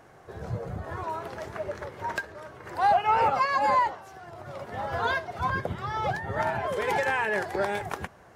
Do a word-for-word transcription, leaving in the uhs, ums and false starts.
All right, way to get out of there, Brett.